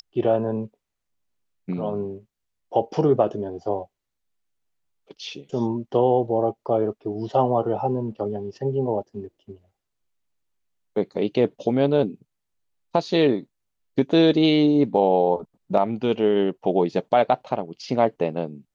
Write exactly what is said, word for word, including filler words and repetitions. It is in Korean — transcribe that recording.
음, 그런 버프를 받으면서 그치. 좀 더 뭐랄까 이렇게 우상화를 하는 경향이 생긴 것 같은 느낌이야. 그러니까 이게 보면은 사실 그들이 뭐 남들을 보고 이제 빨갛다라고 칭할 때는